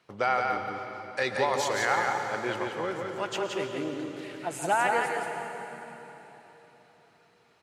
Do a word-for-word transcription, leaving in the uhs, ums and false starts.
Dado é igual a sonhar? É a mesma coisa? Ótima pergunta. As áreas